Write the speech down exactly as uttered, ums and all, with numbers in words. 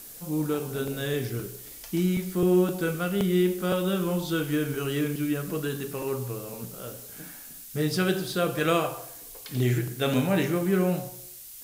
Couleur de neige, il faut te marier par devant ce vieux mûrier. Je ne me souviens pas des, des paroles. Mais ça va être ça. Puis alors, les, d'un moment, les joueurs violon.